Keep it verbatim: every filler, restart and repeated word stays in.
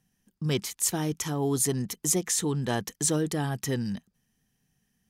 mit zweitausendsechshundert Soldaten.